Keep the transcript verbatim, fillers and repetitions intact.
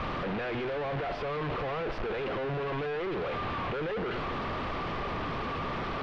And now, you know, I've got some clients that ain't home when I'm there anyway. They're neighbors.